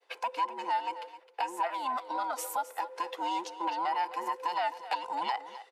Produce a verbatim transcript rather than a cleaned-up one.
احتكت بذلك الزعيم منصة التتويج بالمراكز الثلاث الأولى.